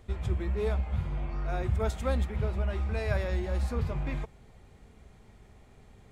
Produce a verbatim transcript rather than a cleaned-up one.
To be here, uh, it was strange because when I play, I, I, I saw some people.